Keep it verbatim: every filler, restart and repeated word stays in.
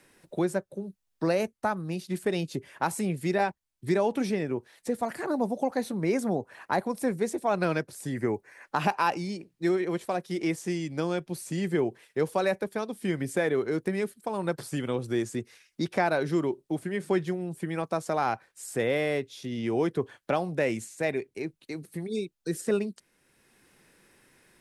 coisa completamente diferente. Assim, vira, vira outro gênero. Você fala, caramba, vou colocar isso mesmo? Aí quando você vê, você fala, não, não é possível. Aí eu, eu vou te falar que esse não é possível, eu falei até o final do filme, sério. Eu terminei o filme falando, não é possível um negócio desse. E, cara, juro, o filme foi de um filme nota, sei lá, sete, oito pra um dez. Sério, eu, eu, filme excelente.